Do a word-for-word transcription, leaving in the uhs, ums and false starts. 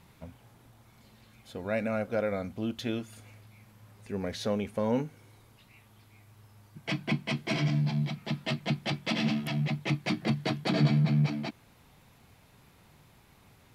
So right now I've got it on Bluetooth through my Sony phone.